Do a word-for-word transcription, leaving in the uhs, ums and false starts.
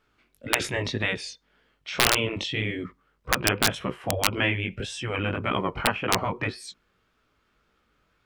listening to this, trying to put their best foot forward, maybe pursue a little bit of a passion. I hope this